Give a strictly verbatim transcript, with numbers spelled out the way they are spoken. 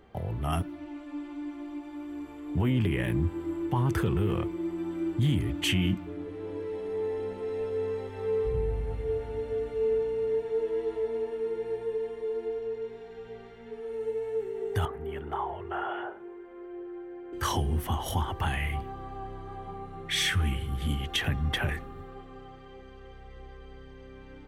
好了。威廉·巴特勒，夜之。当你老了，头发花白，睡意沉沉，